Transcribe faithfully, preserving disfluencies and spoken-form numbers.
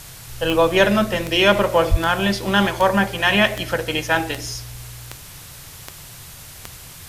El gobierno tendía a proporcionarles una mejor maquinaria y fertilizantes.